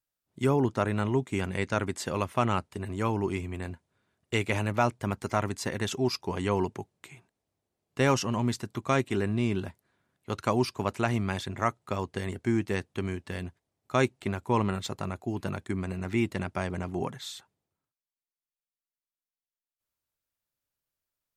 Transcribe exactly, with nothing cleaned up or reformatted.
Joulutarinan lukijan ei tarvitse olla fanaattinen jouluihminen, eikä hänen välttämättä tarvitse edes uskoa joulupukkiin. Teos on omistettu kaikille niille, jotka uskovat lähimmäisen rakkauteen ja pyyteettömyyteen kaikkina kolmesataakuusikymmentäviisi päivänä vuodessa.